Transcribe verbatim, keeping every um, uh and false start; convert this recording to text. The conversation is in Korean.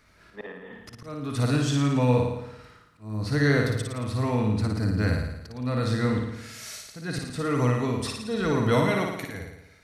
네. 북한도 자존심은 뭐 어, 세계 저처럼 서러운 상태인데 더군다나 지금 현재 전철을 걸고 천재적으로 명예롭게